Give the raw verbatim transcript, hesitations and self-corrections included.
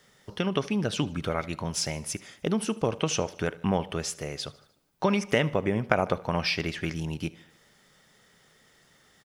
ha ottenuto fin da subito larghi consensi ed un supporto software molto esteso. Con il tempo abbiamo imparato a conoscere i suoi limiti.